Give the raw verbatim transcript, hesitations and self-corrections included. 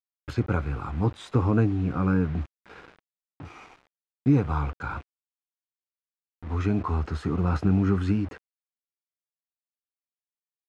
připravila. Moc toho není, ale je válka. Boženko, to si od vás nemůžu vzít.